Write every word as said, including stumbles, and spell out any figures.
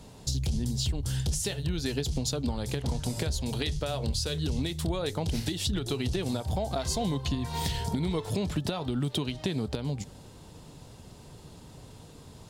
Une émission sérieuse et responsable dans laquelle quand on casse, on répare, on salit, on nettoie et quand on défie l'autorité, on apprend à s'en moquer. Nous nous moquerons plus tard de l'autorité, notamment du